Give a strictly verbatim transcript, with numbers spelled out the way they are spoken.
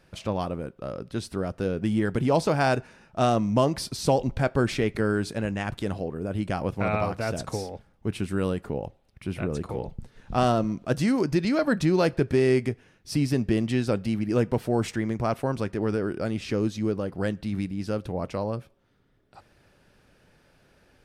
a lot of it uh, just throughout the, the year. But he also had um, Monk's salt and pepper shakers and a napkin holder that he got with one of the oh, box that's sets. That's cool. Which is really cool. Which is that's really cool. cool. Um, do you, did you ever do like the big season binges on D V D, like before streaming platforms? Like, were there any shows you would like rent D V Ds of to watch all of?